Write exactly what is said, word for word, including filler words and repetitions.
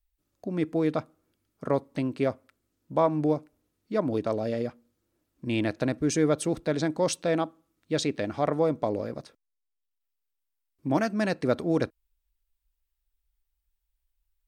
kumipuita, rottinkia, bambua ja muita lajeja, niin että ne pysyivät suhteellisen kosteina ja siten harvoin paloivat. Monet menettivät uudet